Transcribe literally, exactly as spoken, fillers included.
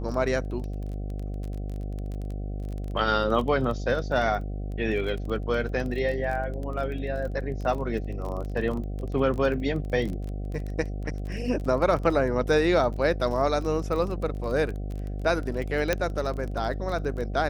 ¿Cómo harías tú? Bueno, no, pues no sé, o sea, yo digo que el superpoder tendría ya como la habilidad de aterrizar, porque si no, sería un superpoder bien pello. No, pero por lo mismo te digo, pues estamos hablando de un solo superpoder. O sea, tú tienes que verle tanto las ventajas como las desventajas.